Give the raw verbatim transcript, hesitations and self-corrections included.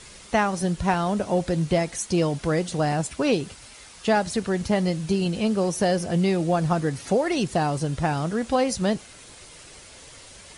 thousand pound open deck steel bridge last week. Job Superintendent Dean Ingle says a new one hundred forty thousand pound replacement